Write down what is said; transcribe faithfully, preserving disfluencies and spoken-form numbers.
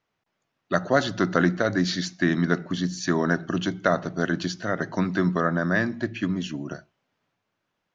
La quasi totalità dei sistemi d'acquisizione è progettata per registrare contemporaneamente più misure.